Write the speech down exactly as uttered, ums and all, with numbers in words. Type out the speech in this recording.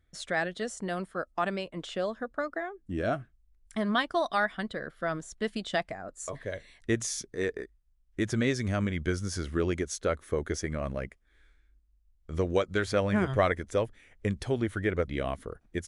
strategist known for Automate and Chill, her program. Yeah. And Michael R. Hunter from Spiffy Checkouts. Okay. It's it, it's amazing how many businesses really get stuck focusing on like the what they're selling, huh. the product itself, and totally forget about the offer. It's